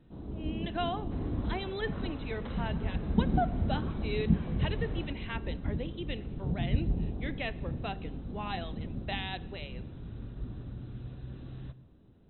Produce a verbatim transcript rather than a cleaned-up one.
Nicole, I am listening to your podcast. What the fuck, dude? How did this even happen? Are they even friends? Your guests were fucking wild in bad ways.